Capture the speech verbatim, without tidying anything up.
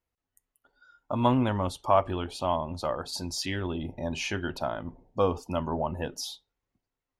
Among their most popular songs are "Sincerely" and "Sugar Time", both number one hits.